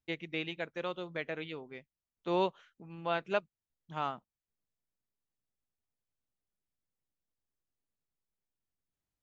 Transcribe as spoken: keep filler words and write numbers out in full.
है कि डेली करते रहो तो बेटर ही होगे। तो मतलब हाँ